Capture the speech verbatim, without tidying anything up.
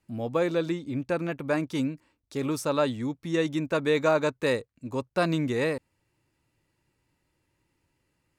ಮೊಬೈಲಲ್ಲಿ internet banking ಕೆಲುಸಲ ಯು.ಪಿ.ಐ.ಗಿಂತ ಬೇಗ ಆಗತ್ತೆ, ಗೊತ್ತಾ ನಿಂಗೆ?